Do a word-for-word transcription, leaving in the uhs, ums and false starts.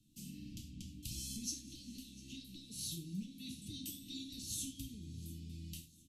Mi sento agli occhi addosso, non mi fido di nessuno.